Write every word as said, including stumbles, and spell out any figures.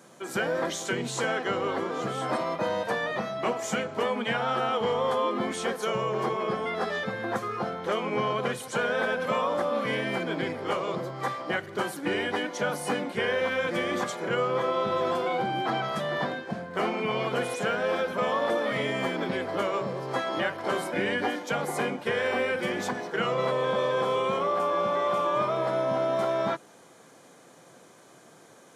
Ze szczęścia gość, bo przypomniało mu się coś. To młodość przedwojennych lat, jak to z biedy czasem kiedyś krok. To młodość przedwojennych lat, jak to z biedy czasem kiedyś krok.